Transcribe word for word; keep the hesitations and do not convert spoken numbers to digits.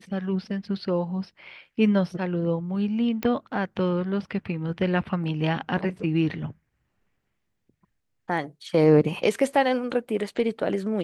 esa luz en sus ojos y nos saludó muy lindo a todos los que fuimos de la familia a recibirlo. Tan chévere. Es que estar en un retiro espiritual es muy